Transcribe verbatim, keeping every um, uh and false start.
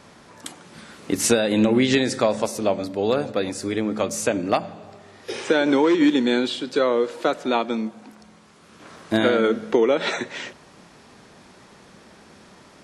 It's uh, in Norwegian it's called fastelavnsbolle, but in Sweden we call it semla. 在挪威语里面是叫 fastelavn 呃 bolle。